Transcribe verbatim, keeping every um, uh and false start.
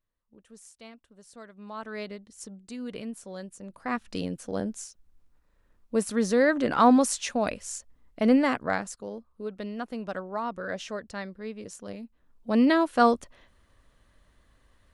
which was stamped with a sort of moderated, subdued insolence and crafty insolence, was reserved and almost choice, and in that rascal, who had been nothing but a robber a short time previously, one now felt